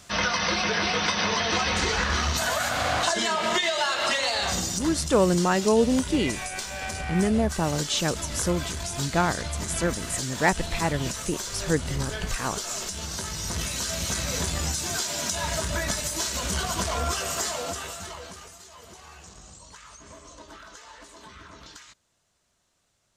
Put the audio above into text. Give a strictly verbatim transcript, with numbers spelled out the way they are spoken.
How y'all feel out there? Who's stolen my golden key? And then there followed shouts of soldiers and guards and servants, and the rapid pattern of feet was heard throughout the palace.